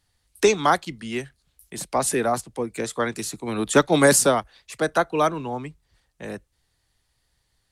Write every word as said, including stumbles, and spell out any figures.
Tem Mac Beer, esse parceiraço do podcast quarenta e cinco minutos. Já começa espetacular no nome. É,